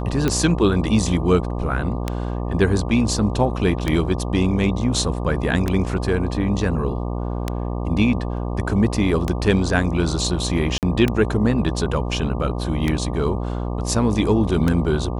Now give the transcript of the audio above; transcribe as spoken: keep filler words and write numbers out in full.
It is a simple and easily worked plan, and there has been some talk lately of its being made use of by the angling fraternity in general. Indeed, the committee of the Thames Anglers Association did recommend its adoption about two years ago, but some of the older members